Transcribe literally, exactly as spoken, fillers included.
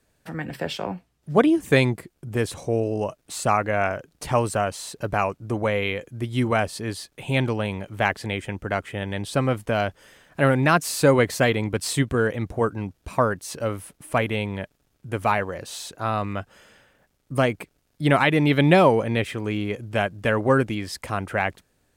government official. What do you think this whole saga tells us about the way the U S is handling vaccination production and some of the, I don't know, not so exciting, but super important parts of fighting the virus? Um, like, you know, I didn't even know initially that there were these contract